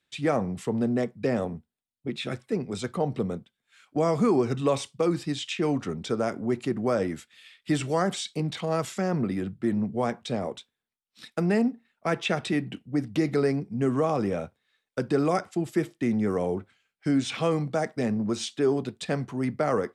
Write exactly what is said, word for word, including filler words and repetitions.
young from the neck down, which I think was a compliment. Wahoo had lost both his children to that wicked wave. His wife's entire family had been wiped out. And then I chatted with giggling Nuralia, a delightful fifteen-year-old whose home back then was still the temporary barrack